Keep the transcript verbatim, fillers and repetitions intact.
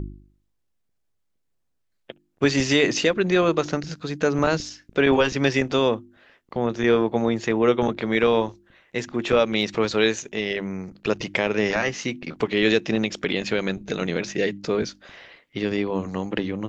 Pues sí, sí, sí he aprendido bastantes cositas más, pero igual sí me siento, como te digo, como inseguro, como que miro, escucho a mis profesores em, platicar de, ay, sí, que- porque ellos ya tienen experiencia, obviamente, en la universidad y todo eso. Y yo digo, no, hombre, yo no